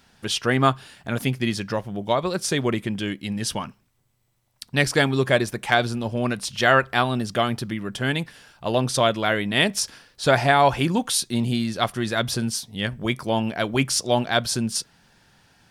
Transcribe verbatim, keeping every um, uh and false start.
a streamer, and I think that he's a droppable guy, but let's see what he can do in this one. Next game we look at is the Cavs and the Hornets. Jarrett Allen is going to be returning alongside Larry Nance. So how he looks in his after his absence, yeah, week long, a weeks long absence